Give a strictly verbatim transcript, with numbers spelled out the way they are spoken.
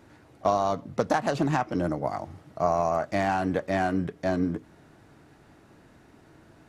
Uh, but that hasn't happened in a while. Uh, and, and, and